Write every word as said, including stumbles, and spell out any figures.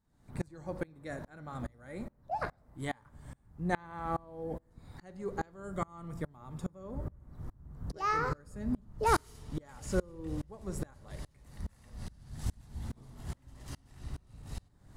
because you're hoping to get edamame, right? Yeah. Yeah. Now, have you ever gone with your mom to vote? Like yeah. in person? Yeah. Yeah. So what was that like?